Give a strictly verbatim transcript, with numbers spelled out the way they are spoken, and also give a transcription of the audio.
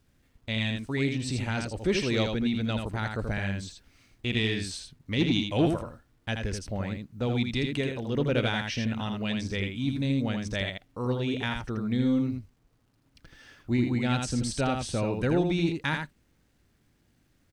And free agency has officially opened, even though for Packer fans, it is maybe over at this point, though we did get a little bit of action on Wednesday evening, Wednesday early afternoon. We, we got some stuff, so there will be ac-